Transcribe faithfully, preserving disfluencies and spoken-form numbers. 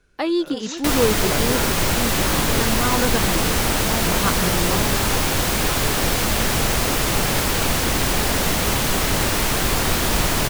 ꯑꯩꯒꯤ ꯏꯄꯨꯔꯣꯏꯕꯗꯨ ꯌꯨ ꯉꯥꯎꯔꯒ ꯍꯜꯂꯛꯏ꯫ ꯃꯍꯥꯛꯅ